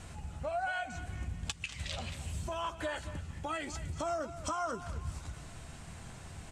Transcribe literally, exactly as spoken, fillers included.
Alright! Fuck it! Boys, hurry, hurry!